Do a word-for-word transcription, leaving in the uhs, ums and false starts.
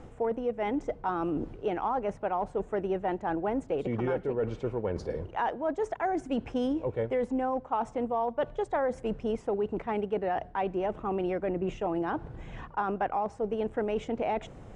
for the event um, in August, but also for the event on Wednesday. So to you come do have to register for Wednesday? Uh, well, just R S V P. Okay. There's no cost involved, but just R S V P so we can kind of get an idea of how many are going to be showing up, um, but also the information to actually